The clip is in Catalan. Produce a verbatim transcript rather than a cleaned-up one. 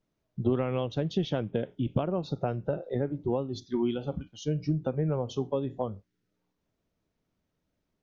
Durant els anys seixanta i part dels setanta era habitual distribuir les aplicacions juntament amb el seu codi font.